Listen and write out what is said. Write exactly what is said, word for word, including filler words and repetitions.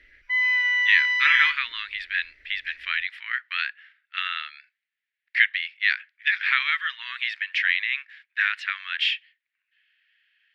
Yeah, I don't know how long he's been he's been fighting for, but um, could be, yeah. However long he's been training, that's how much